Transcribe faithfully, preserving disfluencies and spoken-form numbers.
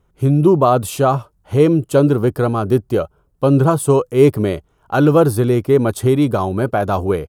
ہندو بادشاہ ہیم چندر وکرمادتیہ پندرہ سو ایک میں الور ضلع کے مچھیری گاؤں میں پیدا ہوئے۔